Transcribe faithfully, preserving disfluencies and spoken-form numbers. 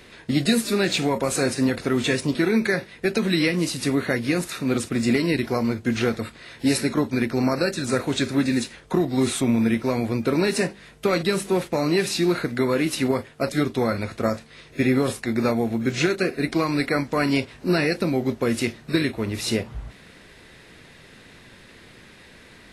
Единственное, чего опасаются некоторые участники рынка, это влияние сетевых агентств на распределение рекламных бюджетов. Если крупный рекламодатель захочет выделить круглую сумму на рекламу в интернете, то агентство вполне в силах отговорить его от виртуальных трат. Переверстка годового бюджета рекламной кампании на это могут пойти далеко не все.